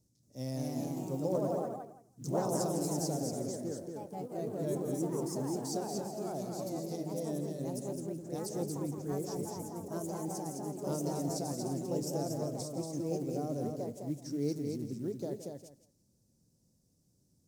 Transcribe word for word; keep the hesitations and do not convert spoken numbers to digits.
And the Lord dwells on the inside of your spirit. Okay, you accept that Christ, and that's where the recreation is. On the inside, on the inside, you replace that without a stronghold, without a recreated you. The Greek actually